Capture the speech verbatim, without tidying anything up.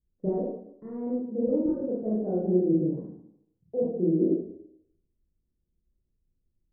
right? And they don't want to put themselves on a dating app. Okay,